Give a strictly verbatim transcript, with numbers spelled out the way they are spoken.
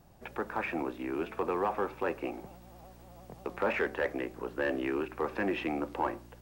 Percussion was used for the rougher flaking. The pressure technique was then used for finishing the point.